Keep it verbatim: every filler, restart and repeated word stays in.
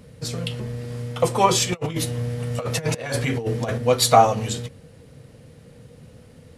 Of course, you know, we tend to ask people, like, what style of music do you